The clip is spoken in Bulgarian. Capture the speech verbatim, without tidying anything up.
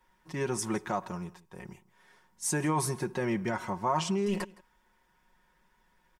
и развлекателните теми. Сериозните теми бяха важни.